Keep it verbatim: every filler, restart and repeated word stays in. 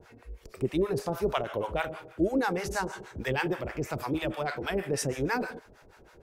que tiene un espacio para colocar una mesa delante para que esta familia pueda comer, desayunar.